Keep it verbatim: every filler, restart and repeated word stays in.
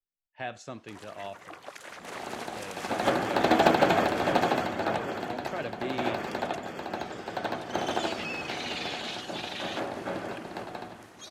have something to offer. Don't try to be